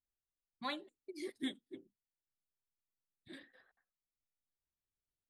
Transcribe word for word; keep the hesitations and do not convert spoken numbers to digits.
Muito.